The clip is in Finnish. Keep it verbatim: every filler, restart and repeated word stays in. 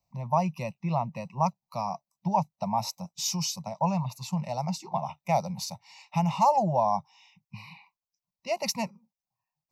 ne vaikeat tilanteet lakkaa tuottamasta sussa tai olemasta sun elämässä Jumala käytännössä. Hän haluaa, tiedätkö ne,